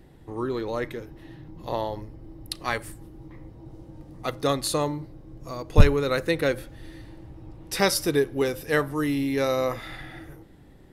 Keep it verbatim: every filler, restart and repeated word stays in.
really like it. Um, I've I've done some uh, play with it. I think I've tested it with every uh,